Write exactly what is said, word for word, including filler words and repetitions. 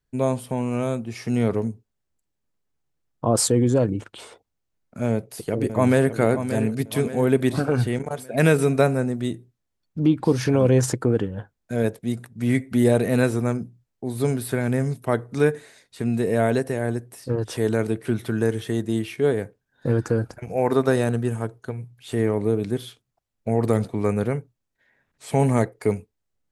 Bundan sonra düşünüyorum. Asya güzel ilk. Evet ya, bir Söylenir. Ya bir Amerika, yani Amerika, bütün öyle bir Amerika şeyim varsa en azından hani bir Bir kurşun yani oraya sıkılır ya. evet, bir büyük bir yer en azından, uzun bir süre hani hem farklı, şimdi eyalet eyalet Evet. şeylerde kültürleri şey değişiyor ya. Evet, evet. Hem orada da yani bir hakkım şey olabilir. Oradan kullanırım. Son hakkım.